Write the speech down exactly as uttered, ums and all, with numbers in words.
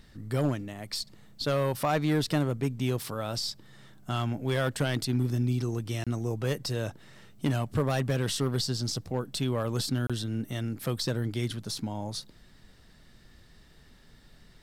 going next. So five years, kind of a big deal for us. Um, we are trying to move the needle again a little bit to, you know, provide better services and support to our listeners and, and folks that are engaged with the smalls.